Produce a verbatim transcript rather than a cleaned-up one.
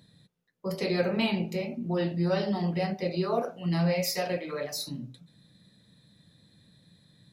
Posteriormente, volvió al nombre anterior una vez se arregló el asunto.